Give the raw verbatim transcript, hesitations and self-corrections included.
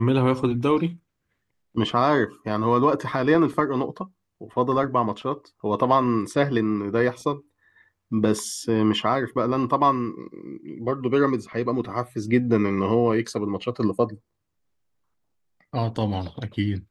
يعملها وياخد الدوري. مش عارف يعني، هو الوقت حاليا الفرق نقطة وفاضل أربع ماتشات. هو طبعا سهل إن ده يحصل، بس مش عارف بقى، لأن طبعا برضه بيراميدز هيبقى متحفز جدا إن هو يكسب الماتشات اللي فاضلة. اه طبعا اكيد.